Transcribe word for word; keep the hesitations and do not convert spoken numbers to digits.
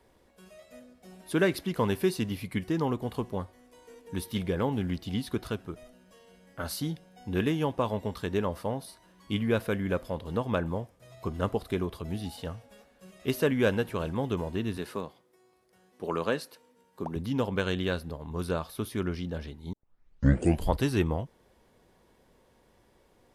Cela explique en effet ses difficultés dans le contrepoint. Le style galant ne l'utilise que très peu. Ainsi, ne l'ayant pas rencontré dès l'enfance, il lui a fallu l'apprendre normalement, comme n'importe quel autre musicien, et ça lui a naturellement demandé des efforts. Pour le reste, comme le dit Norbert Elias dans Mozart, sociologie d'un génie, on comprend aisément